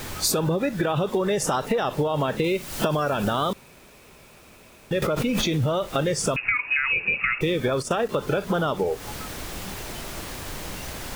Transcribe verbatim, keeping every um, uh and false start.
સંભવિત ગ્રાહકોને સાથે આપવા માટે તમારા નામ અને પ્રતીક ચિહ્ન અને તે વ્યવસાય પત્રક બનાવો.